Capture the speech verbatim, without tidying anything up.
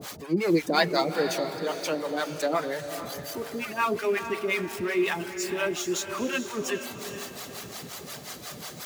He nearly died down for a chance to not turn the lamp down here. But we now go into game three, and Serge just couldn't resist.